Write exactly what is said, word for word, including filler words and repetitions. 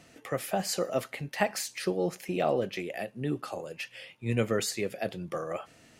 Professor of Contextual Theology at New College, University of Edinburgh.